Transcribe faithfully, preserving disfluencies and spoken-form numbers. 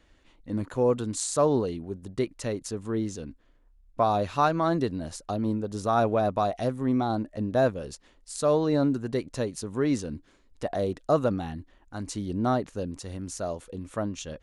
in accordance solely with the dictates of reason. By high-mindedness, I mean the desire whereby every man endeavours, solely under the dictates of reason, to aid other men and to unite them to himself in friendship.